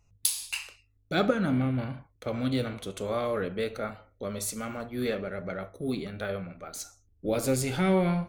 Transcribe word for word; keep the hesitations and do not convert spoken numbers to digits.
Baba na mama pamoja na mtoto wao Rebeka wamesimama juu ya barabara kuu iendayo Mombasa. Wazazi hawa